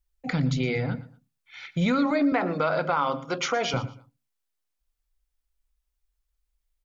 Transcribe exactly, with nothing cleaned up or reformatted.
second year, you'll remember about the treasure.